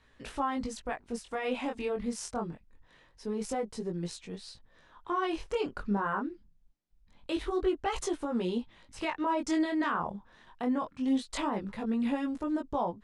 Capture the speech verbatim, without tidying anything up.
find his breakfast very heavy on his stomach, so he said to the mistress, "I think, ma'am, it will be better for me to get my dinner now, and not lose time coming home from the bog